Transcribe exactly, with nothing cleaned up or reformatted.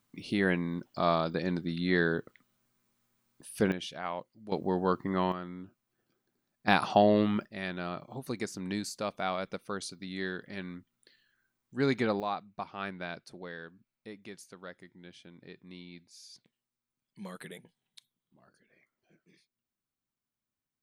here in uh, the end of the year, finish out what we're working on at home, and uh, hopefully get some new stuff out at the first of the year, and really get a lot behind that to where it gets the recognition it needs. Marketing. Marketing.